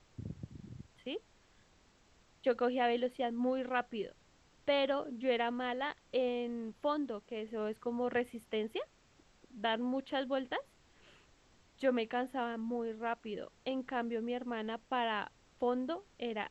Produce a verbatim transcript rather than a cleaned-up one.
¿sí? Yo cogía velocidad muy rápido, pero yo era mala en fondo, que eso es como resistencia, dar muchas vueltas. Yo me cansaba muy rápido. En cambio, mi hermana para fondo era